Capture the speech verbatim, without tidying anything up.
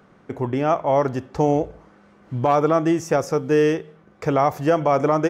खुडियां और जिथों बादलों की सियासत के खिलाफ या बादलों के